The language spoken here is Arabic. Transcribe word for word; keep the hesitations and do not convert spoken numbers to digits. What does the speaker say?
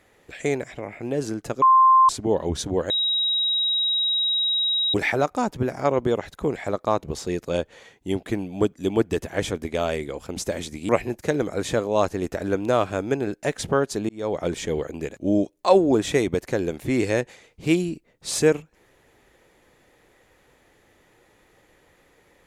الحين احنا راح ننزل تقريبا اسبوع او اسبوعين، والحلقات بالعربي راح تكون حلقات بسيطة يمكن مد... لمدة عشر دقائق أو خمسة عشر دقيقة. راح نتكلم على الشغلات اللي تعلمناها من الأكسبرتس اللي يو على الشو عندنا. وأول شيء بتكلم فيها هي سر